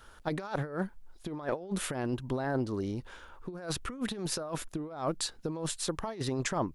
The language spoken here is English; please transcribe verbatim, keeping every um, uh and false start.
I got her through my old friend Blandly, who has proved himself throughout the most surprising trump.